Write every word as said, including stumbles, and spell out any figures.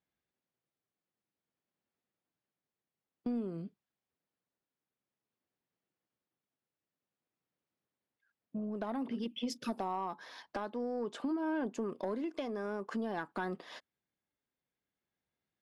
음. 어 나랑 되게 비슷하다. 나도 정말 좀 어릴 때는 그냥 약간